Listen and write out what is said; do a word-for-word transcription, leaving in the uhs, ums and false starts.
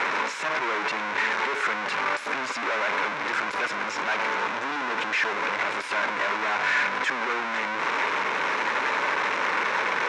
separating different species or like uh, different specimens, like really making sure that they have a certain area to roam in.